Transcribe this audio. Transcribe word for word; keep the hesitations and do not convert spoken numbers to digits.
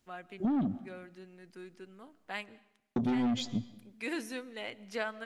var. Bilmiyorum, Hmm, gördün mü, duydun mu? Ben kendim duymamıştım. gözümle canlı